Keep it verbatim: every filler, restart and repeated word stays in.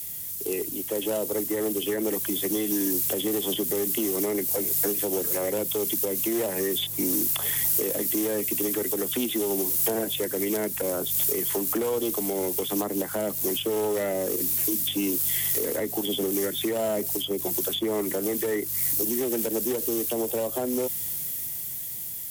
eh, y está ya prácticamente llegando a los quince mil talleres sociopreventivos, ¿no? En el cual realiza, bueno, la verdad, todo tipo de actividades, eh, actividades que tienen que ver con lo físico, como gimnasia, caminatas, eh, folclore, como cosas más relajadas como el yoga, el pichi, eh, hay cursos en la universidad, hay cursos de computación, realmente hay muchísimas alternativas que hoy estamos trabajando.